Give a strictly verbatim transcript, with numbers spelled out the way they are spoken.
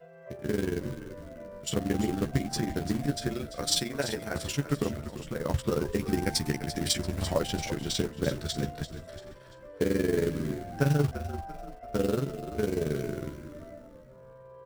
øh, som jeg mener, B T er linket til, og senere hen har jeg forsøgt at gøre mit forslag. Opslaget ikke længere tilgængeligt, det vil sige, hun har højst sandsynligt selv valgt at slette det. Øh, der havde været øh,